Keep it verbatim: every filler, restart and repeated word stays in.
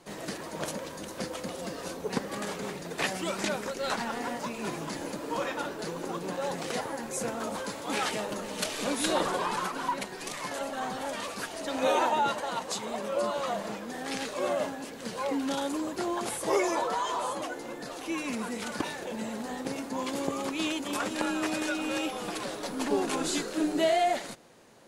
보고 싶은데